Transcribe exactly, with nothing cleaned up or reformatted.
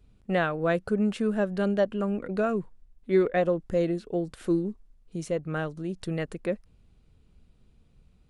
"Now, why couldn't you have done that long ago, you addle-pated old fool?" he said mildly to Netteke.